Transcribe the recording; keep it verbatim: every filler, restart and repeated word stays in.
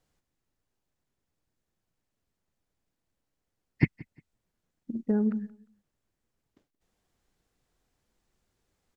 Caramba.